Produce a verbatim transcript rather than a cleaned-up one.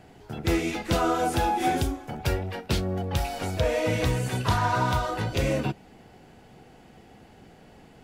Because of you, space out in